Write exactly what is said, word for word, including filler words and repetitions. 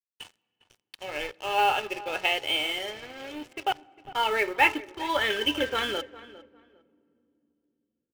Alright, uh, I'm gonna go ahead and skip up. Alright, we're back at school, and Marika is on the